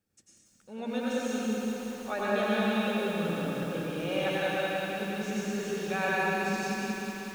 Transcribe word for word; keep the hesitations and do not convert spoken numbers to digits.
Um momento assim, olha, minha mãe é humana, ele erra, ele precisa ser julgado,